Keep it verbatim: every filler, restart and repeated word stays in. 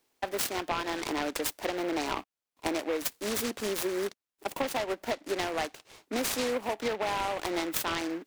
have the stamp on them, and I would just put them in the mail. And it was easy peasy. Of course, I would put, you know, like, miss you, hope you're well, and then sign